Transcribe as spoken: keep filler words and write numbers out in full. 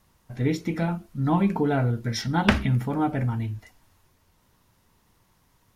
Característica: no vincular al personal en forma permanente.